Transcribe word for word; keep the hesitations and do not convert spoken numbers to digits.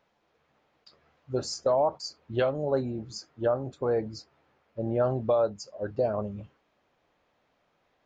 The stalks, young leaves, young twigs, and young buds are downy.